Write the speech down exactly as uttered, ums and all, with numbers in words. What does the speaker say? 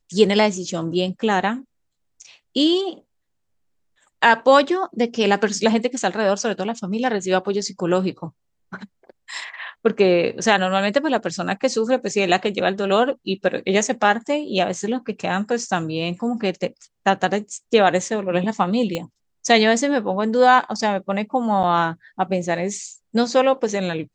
tiene la decisión bien clara y apoyo de que la, la gente que está alrededor, sobre todo la familia, reciba apoyo psicológico. Porque, o sea, normalmente pues la persona que sufre, pues sí es la que lleva el dolor, y, pero ella se parte y a veces los que quedan, pues también como que te, tratar de llevar ese dolor es la familia. O sea, yo a veces me pongo en duda, o sea, me pone como a, a pensar es no solo pues en la,